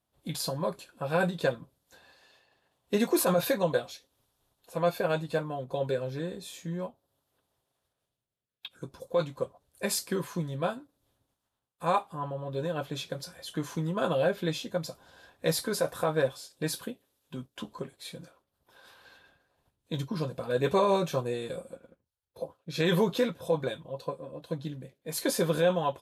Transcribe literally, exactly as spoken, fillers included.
Il s'en moque radicalement. Et du coup, ça m'a fait gamberger. Ça m'a fait radicalement gamberger sur le pourquoi du comment. Est-ce que Funniman a, à un moment donné, réfléchi comme ça? Est-ce que Funniman réfléchit comme ça? Est-ce que ça traverse l'esprit de tout collectionneur? Et du coup, j'en ai parlé à des potes, j'en ai... Euh, bon, j'ai évoqué le problème, entre, entre guillemets. Est-ce que c'est vraiment un